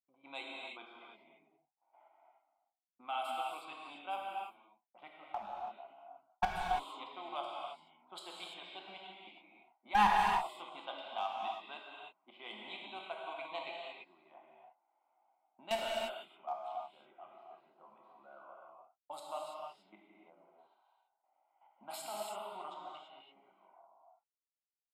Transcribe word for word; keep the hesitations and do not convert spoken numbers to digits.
Dívej vůbec lidi. Má sto procent pravdu, řekl Abel. Absolutně souhlasím, co se týče sedmičky. Já si osobně začínám myslet, že nikdo takový neexistuje. Nevadí vám, příteli, abyste si to myslel. Ozval se Gideon. Nastalo trochu rozmlčení.